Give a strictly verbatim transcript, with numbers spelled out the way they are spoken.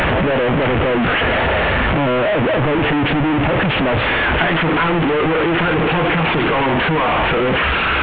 what a, what a great, uh, a, a great thing to be doing podcasts about. Excellent. And uh, in fact, the podcast has gone on tour for